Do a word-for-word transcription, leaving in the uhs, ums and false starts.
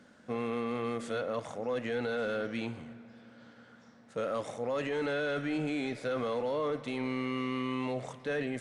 فأخرجنا به فأخرجنا به ثمرات مختلفة